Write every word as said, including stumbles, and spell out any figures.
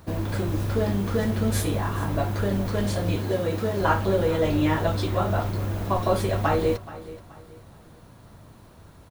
คือเพื่อนเพื่อนเพิ่งเสียค่ะแบบเพื่อนเพื่อนสนิทเลยเพื่อนรักเลยอะไรเงี้ยเราคิดว่าแบบพอเขาเสียไปเลย